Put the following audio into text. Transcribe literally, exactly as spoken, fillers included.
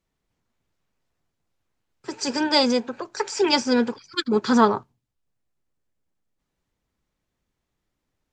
그치. 근데 이제 또 똑같이 생겼으면 또 구분 못 하잖아.